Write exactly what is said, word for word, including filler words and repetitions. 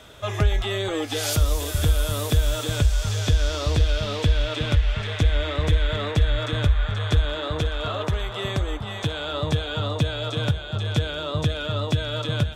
I'll bring you down, down, down, down, down, down, down, down, down, down. I'll bring you down, down, down, down, down, down.